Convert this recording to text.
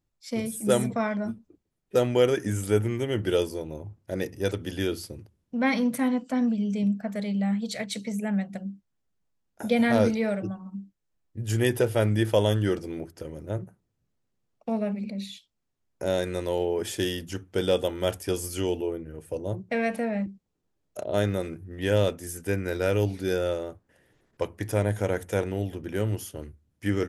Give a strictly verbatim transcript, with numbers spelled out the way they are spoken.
Şey dizi Sen, pardon. sen bu arada izledin değil mi biraz onu? Hani ya da biliyorsun. Ben internetten bildiğim kadarıyla hiç açıp izlemedim. Genel Ha, biliyorum ama. Cüneyt Efendi'yi falan gördün muhtemelen. Olabilir. Aynen o şey cübbeli adam Mert Yazıcıoğlu oynuyor falan. Evet, evet. Aynen ya dizide neler oldu ya. Bak bir tane karakter ne oldu biliyor musun? Bir